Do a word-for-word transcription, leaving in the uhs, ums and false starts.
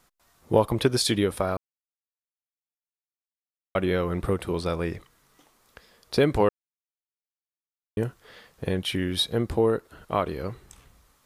Welcome to the studio file audio in Pro Tools L E. To import, and choose Import Audio.